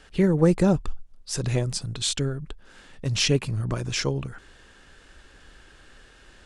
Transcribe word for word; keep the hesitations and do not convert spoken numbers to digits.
"Here, wake up," said Hansen, disturbed, and shaking her by the shoulder.